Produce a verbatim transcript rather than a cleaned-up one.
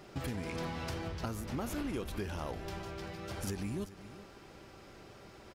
אז מה זה להיות דהאו? זה להיות